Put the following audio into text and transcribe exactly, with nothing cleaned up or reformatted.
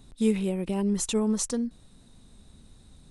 You here again, Mister Ormiston?